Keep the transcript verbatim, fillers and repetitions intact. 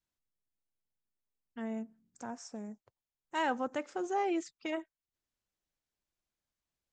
É, tá certo. É, eu vou ter que fazer isso, porque